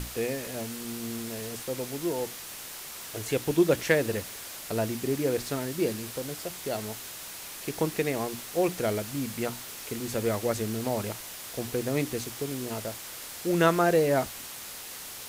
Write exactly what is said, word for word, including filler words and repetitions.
ehm, è stato potuto, si è potuto accedere alla libreria personale di Ellington, e sappiamo che conteneva, oltre alla Bibbia, che lui sapeva quasi a memoria, completamente sottolineata, una marea